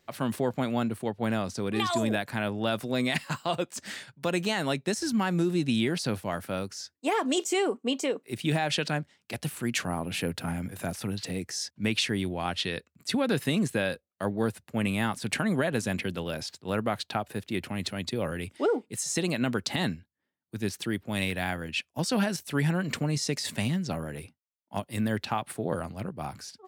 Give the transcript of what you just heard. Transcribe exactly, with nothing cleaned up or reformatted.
from four point one to four point oh. So it is no. doing that kind of leveling out. But again, like this is my movie of the year so far, folks. Yeah, me too. Me too. If you have Showtime, get the free trial to Showtime if that's what it takes. Make sure you watch it. Two other things that are worth pointing out. So Turning Red has entered the list, the Letterboxd Top fifty of twenty twenty-two already. Woo. It's sitting at number ten with its three point eight average. Also has three hundred twenty-six fans already in their top four on Letterboxd.